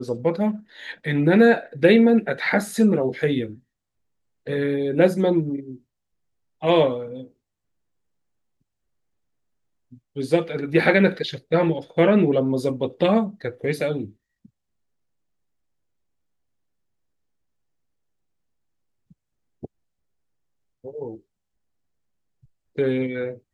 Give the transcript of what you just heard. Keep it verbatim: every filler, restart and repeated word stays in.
اظبطها ان انا دايما اتحسن روحيا. آه لازما. اه بالظبط، دي حاجه انا اكتشفتها مؤخرا، ولما ظبطتها كانت كويسه قوي. أوه.